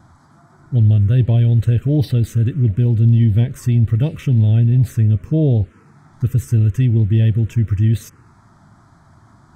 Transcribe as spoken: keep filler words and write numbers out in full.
On Monday, BioNTech also said it would build a new vaccine production line in Singapore. The facility will be able to produce